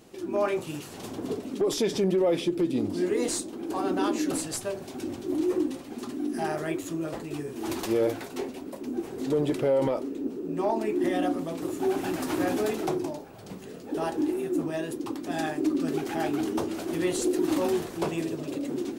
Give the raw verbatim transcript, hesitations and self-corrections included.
Good morning, Keith. What system do you race your pigeons? We race on a natural system uh, right throughout the year. Yeah. When do you pair them up? Normally pair up about the fourteenth of February, or that if the weather's uh, good and kind. If it's too cold, we leave it a week or two.